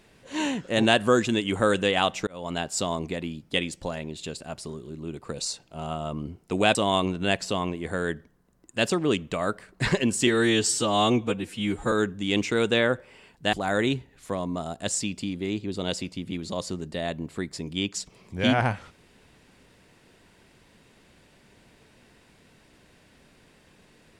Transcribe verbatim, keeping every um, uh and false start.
And that version that you heard, the outro on that song, Geddy Geddy's playing, is just absolutely ludicrous. Um, the web song, the next song that you heard, that's a really dark and serious song. But if you heard the intro there, that Flaherty from uh, S C T V, he was on S C T V. He was also the dad in Freaks and Geeks. Yeah. He,